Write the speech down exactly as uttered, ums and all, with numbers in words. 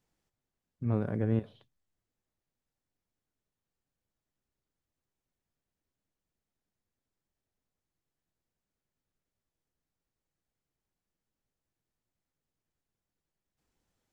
م- جميل.